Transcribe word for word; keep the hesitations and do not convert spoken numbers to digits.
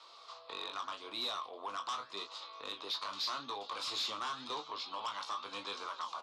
eh, la mayoría o buena parte eh, descansando o procesionando, pues no van a estar pendientes de la campaña.